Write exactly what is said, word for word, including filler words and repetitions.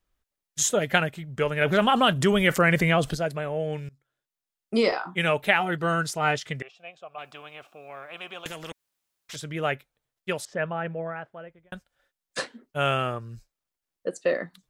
just so I kind of keep building it up because I'm, I'm not doing it for anything else besides my own, yeah, you know, calorie burn slash conditioning. So I'm not doing it for and maybe like a little just to be like feel semi more athletic again. Um, that's fair.